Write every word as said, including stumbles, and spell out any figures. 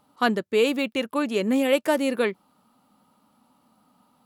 அந்த பேய் வீட்டிற்குள் என்னை அழைக்காதீர்கள்